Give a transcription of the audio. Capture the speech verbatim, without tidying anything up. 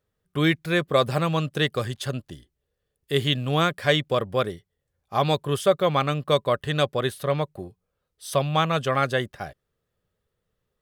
ଟୁଇଟ୍‌ରେ ପ୍ରଧାନମନ୍ତ୍ରୀ କହିଛନ୍ତି, ଏହି ନୂଆଁଖାଇ ପର୍ବରେ ଆମ କୃଷକମାନଙ୍କ କଠିନ ପରିଶ୍ରମକୁ ସମ୍ମାନ ଜଣାଯାଇଥାଏ ।